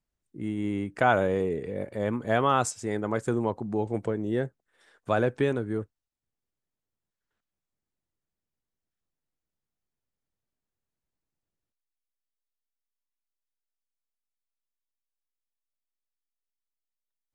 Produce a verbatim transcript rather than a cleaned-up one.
E, cara, é, é, é é massa, assim, ainda mais tendo uma co- boa companhia, vale a pena, viu?